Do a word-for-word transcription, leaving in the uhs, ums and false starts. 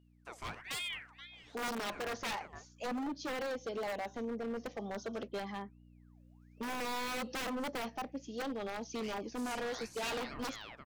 Uy, no, pero o sea, es muy chévere ser, la verdad, ser mundialmente famoso porque, ajá, no todo el mundo te va a estar persiguiendo, ¿no? Si no usas más redes sociales,